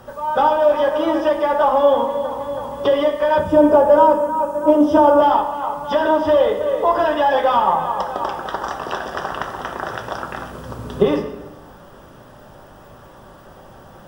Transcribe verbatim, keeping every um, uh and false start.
दावे और यकीन से कहता हूं कि ये करप्शन का दरख्त इंशाअल्लाह जड़ों से उखड़ जाएगा। इस